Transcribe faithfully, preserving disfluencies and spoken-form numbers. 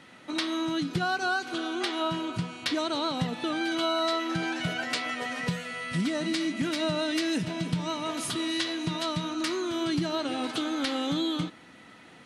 Yaradım, yaradım yeri göğü